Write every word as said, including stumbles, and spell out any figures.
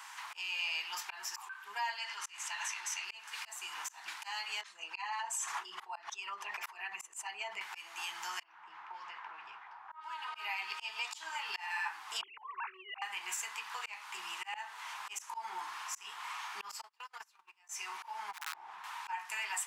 eh, los planos estructurales, los de instalaciones eléctricas, hidrosanitarias, de gas y cualquier otra que fuera necesaria dependiendo del tipo de proyecto. Bueno, mira, el, el hecho de la ilegalidad en ese tipo de actividad es común, ¿sí? Nosotros, nuestra obligación como parte de las